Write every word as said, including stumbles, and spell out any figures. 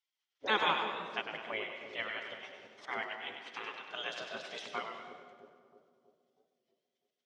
Never said the Queen, furiously, throwing an inkstand at Elizabeth bespoke.